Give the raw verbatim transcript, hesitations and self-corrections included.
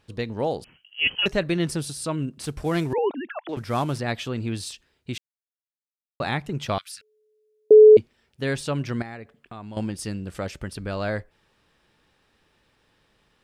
big roles. Smith had been in some some supporting roles of dramas actually, and he was he acting chops. There are some dramatic uh, moments in The Fresh Prince of Bel-Air.